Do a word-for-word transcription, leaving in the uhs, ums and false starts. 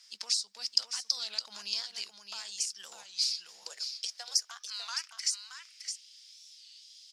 y por supuesto, y por supuesto a toda la comunidad, toda la de, comunidad País de País Lobo. Bueno, estamos a martes, martes